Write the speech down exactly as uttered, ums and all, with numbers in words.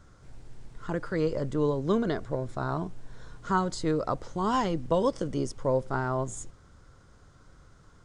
how to create a dual illuminant profile, how to apply both of these profiles